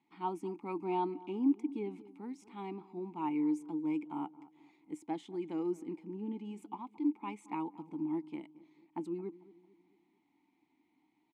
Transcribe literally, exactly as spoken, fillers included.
housing program aimed to give first-time homebuyers a leg up, especially those in communities often priced out of the market. As we re-